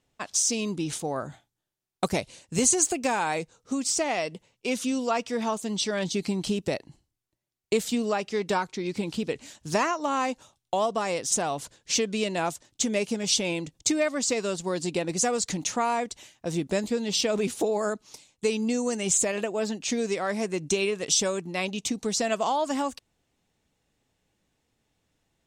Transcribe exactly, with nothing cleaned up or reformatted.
not seen before. Okay, this is the guy who said, if you like your health insurance, you can keep it. If you like your doctor, you can keep it. That lie all by itself should be enough to make him ashamed to ever say those words again, because that was contrived. As you've been through the show before, they knew when they said it, it wasn't true. They already had the data that showed ninety-two percent of all the health